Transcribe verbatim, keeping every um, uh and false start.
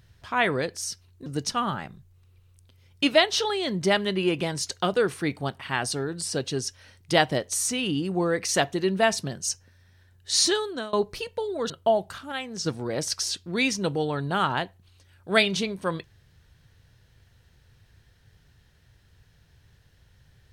pirates of the time. Eventually, indemnity against other frequent hazards, such as death at sea, were accepted investments. Soon, though, people were all kinds of risks, reasonable or not, ranging from